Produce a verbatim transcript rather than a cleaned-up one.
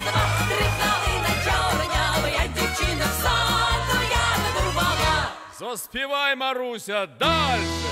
Стрикали на чорняву, я дівчина в саду, я не дурбала. Заспівай, Маруся, дальше.